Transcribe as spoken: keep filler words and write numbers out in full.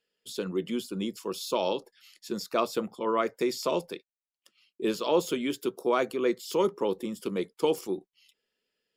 and reduce the need for salt, since calcium chloride tastes salty. It is also used to coagulate soy proteins to make tofu.